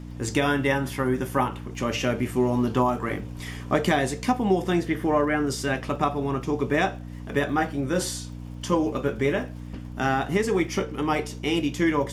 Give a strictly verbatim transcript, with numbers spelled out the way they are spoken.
is going down through the front, which I showed before on the diagram. Okay, there's a couple more things before I round this uh, clip up I want to talk about, about making this tool a bit better. Uh, here's a wee trick my mate Andy Two Dogs